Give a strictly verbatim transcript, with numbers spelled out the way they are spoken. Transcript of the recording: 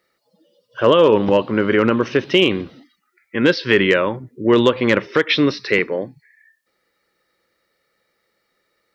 Hello and welcome to video number fifteen. In this video, we're looking at a frictionless table